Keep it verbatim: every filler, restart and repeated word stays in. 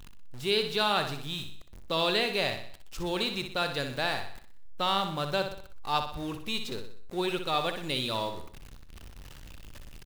जे ज्हाज गी तौले गै छोड़ी दित्ता जंदा ऐ, तां मदद आपूर्ति च कोई रुकावट नेईं औग।